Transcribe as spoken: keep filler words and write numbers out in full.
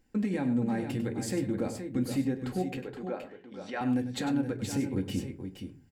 ꯄꯨꯟꯗ ꯌꯥꯝ ꯅꯨꯡꯉꯥꯏꯈꯤꯕ ꯏꯁꯩꯗꯨꯒ ꯄꯨꯟꯁꯤꯗ ꯊꯣꯛꯈꯤꯕꯗꯨꯒ ꯌꯥꯝꯅ ꯆꯥꯟꯅꯕ ꯏꯁꯩ ꯑꯣꯏꯈꯤ꯫